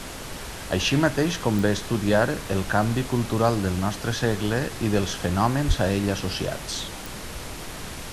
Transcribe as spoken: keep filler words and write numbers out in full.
Així mateix convé estudiar el canvi cultural del nostre segle i dels fenòmens a ell associats.